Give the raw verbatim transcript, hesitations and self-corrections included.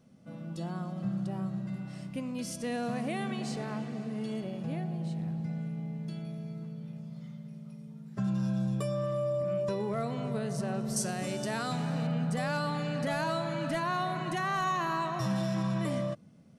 Down, down, can you still hear me shout? Hear me shout? And the world was upside down, down, down, down, down.